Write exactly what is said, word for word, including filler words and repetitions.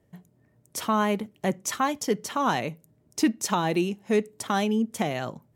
tied a tighter tie to tidy her tiny tail.